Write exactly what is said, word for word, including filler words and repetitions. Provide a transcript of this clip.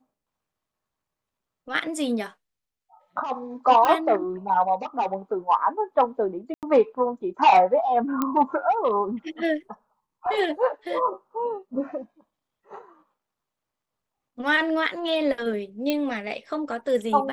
Ngoãn gì nhỉ? Không có Ngoãn. từ nào mà bắt đầu bằng từ ngoãn trong từ điển tiếng Việt luôn, chị thề với em luôn. Ngoan ngoãn nghe lời nhưng mà lại không có từ gì không bắt